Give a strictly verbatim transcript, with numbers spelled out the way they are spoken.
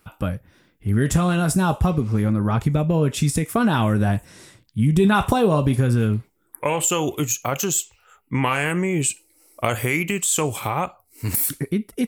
But if you're telling us now publicly on the Rocky Balboa Cheesesteak Fun Hour that you did not play well because of... Also, it's I just... Miami's... I hate it so hot. it, it